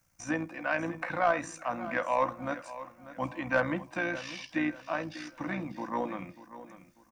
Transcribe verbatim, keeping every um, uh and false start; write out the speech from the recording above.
sind in einem Kreis angeordnet und in der Mitte steht ein Springbrunnen.